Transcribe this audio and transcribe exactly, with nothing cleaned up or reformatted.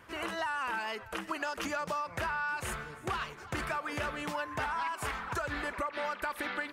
The light, we not care about cars. Why? Because we are we one boss. Tell the promoter fi bring